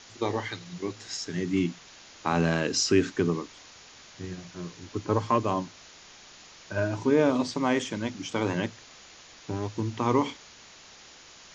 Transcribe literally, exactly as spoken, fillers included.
كنت اروح الامارات السنه دي على الصيف كده برضه. هي آه، وكنت اروح اقعد عم- آه، اخويا اصلا عايش هناك، بيشتغل هناك، فكنت هروح.